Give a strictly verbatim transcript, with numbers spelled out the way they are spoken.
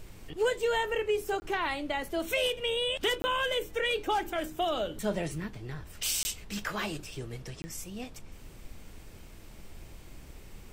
Would you ever be so kind as to feed me? The bowl is three quarters full. So there's not enough. Shh! Be quiet, human. Do you see it?